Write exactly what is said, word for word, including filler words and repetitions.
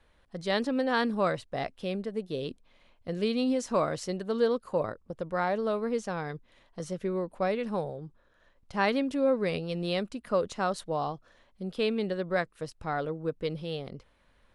A gentleman on horseback came to the gate, and leading his horse into the little court with the bridle over his arm, as if he were quite at home, tied him to a ring in the empty coach-house wall, and came into the breakfast parlour, whip in hand.